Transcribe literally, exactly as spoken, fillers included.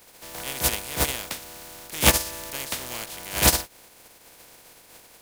anything, hit me up. Peace. Thanks for watching, guys.